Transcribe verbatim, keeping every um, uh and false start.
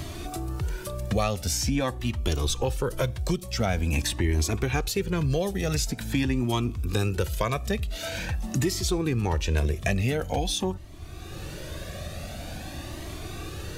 While the C R P pedals offer a good driving experience and perhaps even a more realistic feeling one than the Fanatec, this is only marginally. And here also